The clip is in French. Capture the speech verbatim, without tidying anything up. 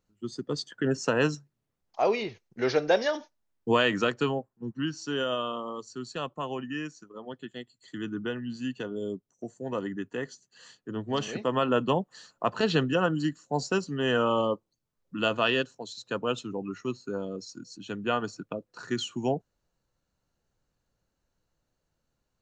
Je sais pas si tu connais Saez. Ah oui, le jeune Damien. Ouais, exactement. Donc lui, c'est euh, c'est aussi un parolier. C'est vraiment quelqu'un qui écrivait des belles musiques avec- profondes avec des textes. Et donc moi, je suis Oui. pas mal là-dedans. Après, j'aime bien la musique française, mais euh, la variété, Francis Cabrel, ce genre de choses, c'est, euh, c'est- c'est- j'aime bien, mais c'est pas très souvent.